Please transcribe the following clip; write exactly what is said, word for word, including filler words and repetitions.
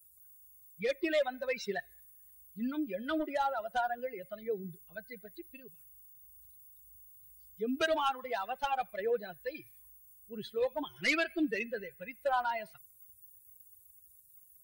ஏட்டிலே வந்தவை சில, இன்னும் எண்ண முடியாத அவதாரங்கள் எத்தனையோ உண்டு. அவற்றை பற்றி பிரிவுபாடு. எம்பெருமானுடைய அவதார பிரயோஜனத்தை ஒரு ஸ்லோகம் அனைவருக்கும் தெரிந்ததே. பரித்ராணாய